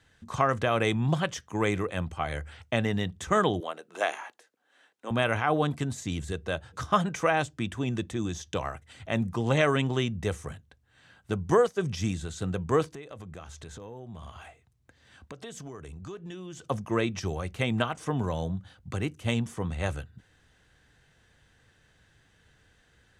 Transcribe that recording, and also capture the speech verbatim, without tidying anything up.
carved out a much greater empire, and an eternal one at that. No matter how one conceives it, the contrast between the two is stark and glaringly different. The birth of Jesus and the birthday of Augustus, oh my. But this wording, good news of great joy, came not from Rome, but it came from heaven.